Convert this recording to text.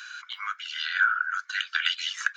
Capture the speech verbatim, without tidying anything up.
immobilier, l'hôtel de l'église.